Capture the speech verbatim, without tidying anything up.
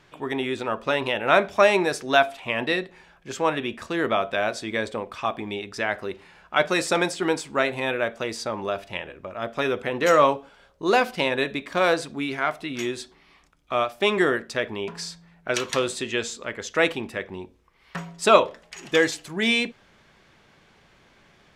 we're going to use in our playing hand. And I'm playing this left-handed. I just wanted to be clear about that so you guys don't copy me exactly. I play some instruments right-handed, I play some left-handed, but I play the pandero left-handed because we have to use uh, finger techniques as opposed to just like a striking technique. So there's three